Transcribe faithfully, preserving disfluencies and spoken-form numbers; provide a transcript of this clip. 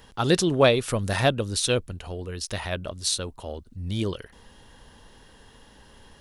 A little way from the head of the serpent holder is the head of the so-called kneeler.